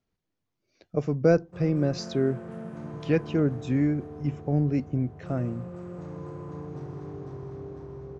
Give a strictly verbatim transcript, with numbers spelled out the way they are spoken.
Of a bad paymaster, get your due if only in kind.